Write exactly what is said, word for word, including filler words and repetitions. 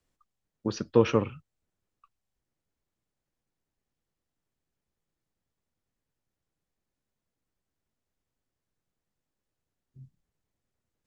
و16.